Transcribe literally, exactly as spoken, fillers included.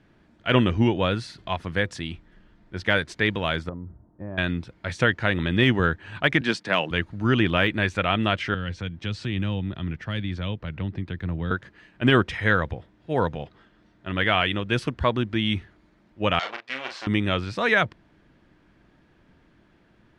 I don't know who it was off of Etsy, this guy that stabilized them. And I started cutting them, and they were, I could just tell, they're really light. And I said, I'm not sure. I said, just so you know, I'm, I'm going to try these out, but I don't think they're going to work. And they were terrible, horrible. And I'm like, ah, oh, you know, this would probably be what I would do, assuming I was just, oh, yeah.